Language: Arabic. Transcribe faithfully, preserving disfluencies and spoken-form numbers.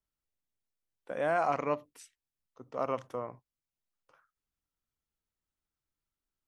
يا قربت. كنت قربت اه.